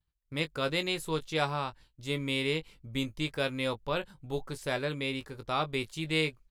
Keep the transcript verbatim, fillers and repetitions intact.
में कदें नेईं सोचेआ हा जे मेरे विनती करने उप्पर बुकसैल्लर मेरी इक कताब बेची देग!